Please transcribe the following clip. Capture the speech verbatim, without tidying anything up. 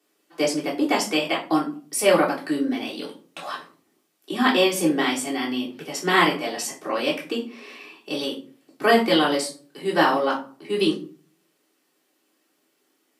Mitä pitäisi tehdä, on seuraavat kymmenen juttua. Ihan ensimmäisenä niin pitäisi määritellä se projekti. Eli projektilla olisi hyvä olla hyvin